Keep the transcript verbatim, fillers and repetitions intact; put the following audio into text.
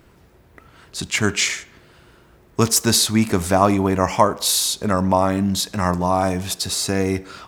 So church, let's this week evaluate our hearts and our minds and our lives to say,